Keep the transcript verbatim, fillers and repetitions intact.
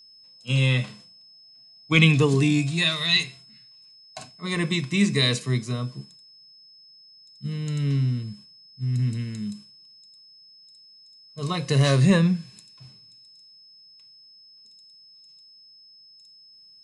Yeah. Winning the league. Yeah, right. How are we going to beat these guys, for example? Hmm. Mm-hmm. I'd like to have him.